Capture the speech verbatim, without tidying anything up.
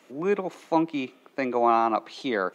little funky thing going on up here.